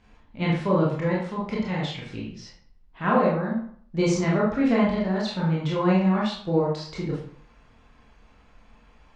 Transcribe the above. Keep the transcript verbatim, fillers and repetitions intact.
and full of dreadful catastrophes. However, this never prevented us from enjoying our sports to the